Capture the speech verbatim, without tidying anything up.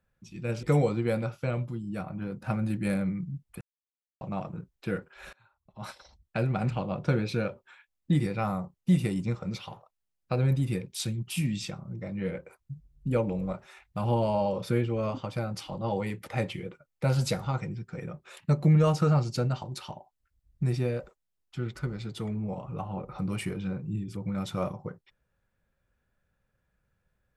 但是跟我这边的非常不一样，就是他们这边吵闹的，就是啊，还是蛮吵闹，特别是地铁上，地铁已经很吵了，他这边地铁声音巨响，感觉要聋了。然后所以说好像吵闹我也不太觉得，但是讲话肯定是可以的。那公交车上是真的好吵，那些就是特别是周末，然后很多学生一起坐公交车会